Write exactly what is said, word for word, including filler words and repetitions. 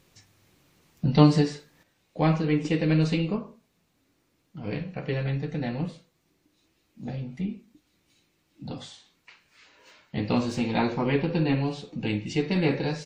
Entonces, ¿cuánto es veintisiete menos cinco? A ver, rápidamente tenemos veintidós. Entonces, en el alfabeto tenemos veintisiete letras